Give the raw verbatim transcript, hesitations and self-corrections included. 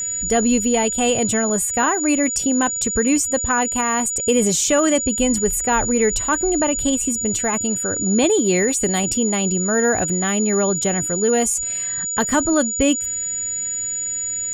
W V I K and journalist Scott Reeder team up to produce the podcast. It is a show that begins with Scott Reeder talking about a case he's been tracking for many years, the nineteen ninety murder of nine-year-old Jennifer Lewis. A couple of big